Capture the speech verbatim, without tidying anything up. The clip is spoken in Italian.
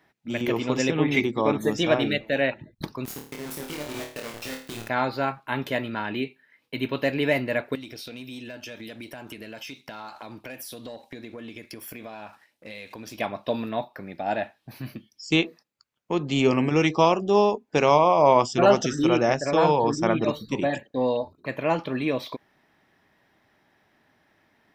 Il mercatino delle pulci consentiva di mettere consentiva di mettere oggetti in casa, anche animali, e di poterli vendere a quelli che sono i villager, gli abitanti della città, a un prezzo doppio di quelli che ti offriva, eh, come si chiama? Tom Nook, mi pare. Sì, oddio, non me lo ricordo, però se Tra lo l'altro facessero lì, tra l'altro adesso lì sarebbero ho tutti ricchi. scoperto, che tra l'altro lì ho scoperto